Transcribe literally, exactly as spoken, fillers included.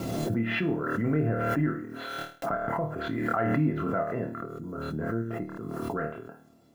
To be sure, you may have theories, hypotheses, ideas without end, but you must never take them for granted.